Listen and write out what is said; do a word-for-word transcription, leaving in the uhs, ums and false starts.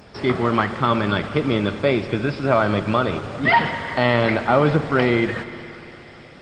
skateboard might come and like hit me in the face, because this is how I make money. And I was afraid